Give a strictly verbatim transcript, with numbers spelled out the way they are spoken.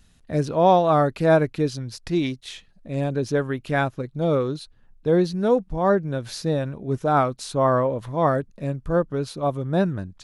As all our catechisms teach, and as every Catholic knows, there is no pardon of sin without sorrow of heart and purpose of amendment.